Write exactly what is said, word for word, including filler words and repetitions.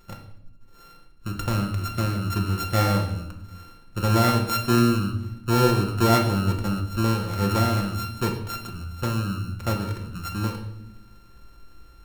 Return, return to repair. With a light stream, rolled gravel on the floor, her eyes fixed and firm, covered in blood.